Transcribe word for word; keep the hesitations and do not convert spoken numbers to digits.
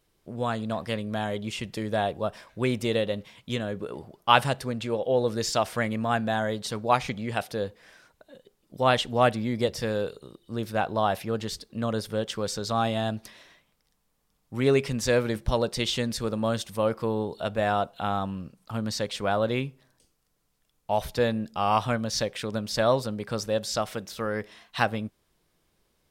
why you're not getting married, you should do that. Well, we did it, and, you know, I've had to endure all of this suffering in my marriage, so why should you have to, why why do you get to live that life? You're just not as virtuous as I am. Really conservative politicians who are the most vocal about um, homosexuality often are homosexual themselves, and because they've suffered through having